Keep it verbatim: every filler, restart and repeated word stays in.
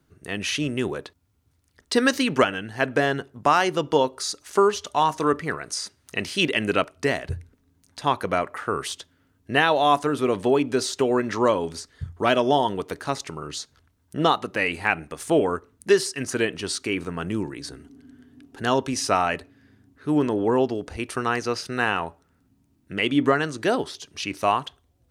and she knew it. Timothy Brennan had been By the Book's first author appearance, and he'd ended up dead. Talk about cursed. Now authors would avoid this store in droves, right along with the customers. Not that they hadn't before, this incident just gave them a new reason. Penelope sighed. Who in the world will patronize us now? Maybe Brennan's ghost, she thought.